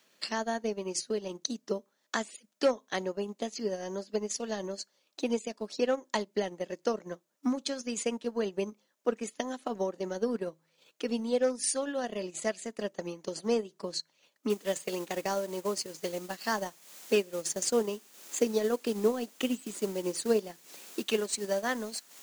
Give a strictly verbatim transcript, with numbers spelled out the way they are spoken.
Embajada de Venezuela en Quito aceptó a noventa ciudadanos venezolanos quienes se acogieron al plan de retorno. Muchos dicen que vuelven porque están a favor de Maduro, que vinieron solo a realizarse tratamientos médicos, mientras el encargado de negocios de la embajada, Pedro Sassone, señaló que no hay crisis en Venezuela y que los ciudadanos